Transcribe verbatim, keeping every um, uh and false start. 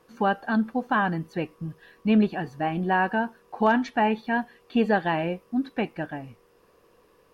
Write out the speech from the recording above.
fortan profanen Zwecken, nämlich als Weinlager, Kornspeicher, Käserei und Bäckerei.